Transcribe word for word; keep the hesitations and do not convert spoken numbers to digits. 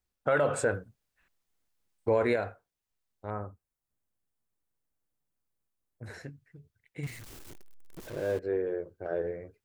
Third option. Gauriya. हाँ। अरे भाई।